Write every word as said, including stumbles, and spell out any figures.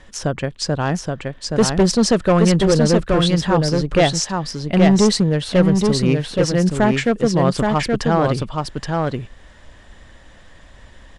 Subject, said I. Subject, said this I. business of going this into another person's house as a guest, house as a and guest, inducing their servants to leave, is an infraction of the laws of hospitality. Of hospitality.